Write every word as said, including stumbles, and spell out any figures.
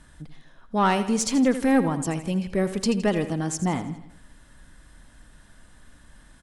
Why, these tender fair ones, I think, bear fatigue better than us men.